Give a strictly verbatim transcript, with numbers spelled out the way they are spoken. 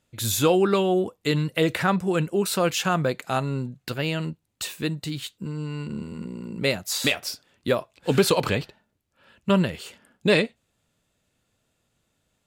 Solo in El Campo in Oxford-Scharmbeck am dreiundzwanzigsten März. März? Ja. Und bist du obrecht? Noch nicht. Nee?